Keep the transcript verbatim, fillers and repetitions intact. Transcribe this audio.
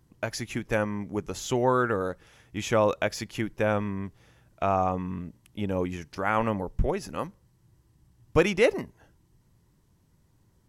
execute them with the sword, or you shall execute them, um, you know, you drown them or poison them. But he didn't.